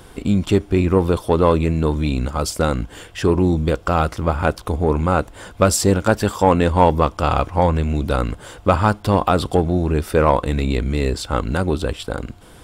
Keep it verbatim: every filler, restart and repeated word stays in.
اینکه پیرو خدای نوین هستند شروع به قتل و هتک حرمت و سرقت خانه ها و قبرها نمودند و حتی از قبور فراعنه مصر هم نگذشتند.